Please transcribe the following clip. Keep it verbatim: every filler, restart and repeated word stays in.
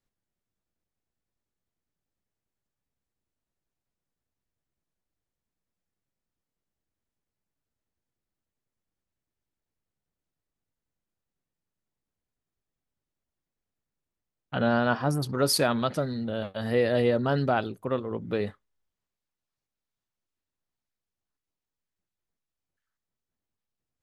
انا انا حاسس بروسيا عامه، آه، هي هي منبع الكره الاوروبيه.